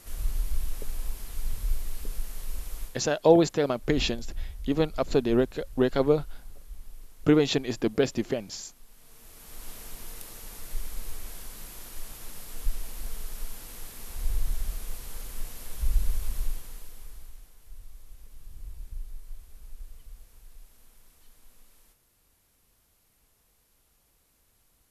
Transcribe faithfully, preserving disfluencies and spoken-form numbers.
As I always tell my patients, even after they rec recover, prevention is the best defense.